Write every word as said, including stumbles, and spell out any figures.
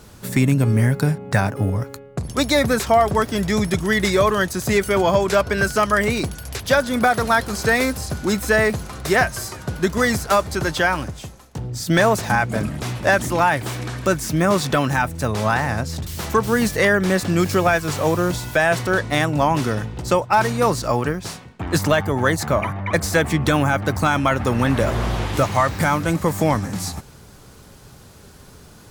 feeding america dot org. We gave this hard-working dude degree deodorant to see if it will hold up in the summer heat. Judging by the lack of stains, we'd say, yes, degree's up to the challenge. Smells happen. That's life. But smells don't have to last. Febreze Air Mist neutralizes odors faster and longer. So adios, odors. It's like a race car, except you don't have to climb out of the window. The heart-pounding performance.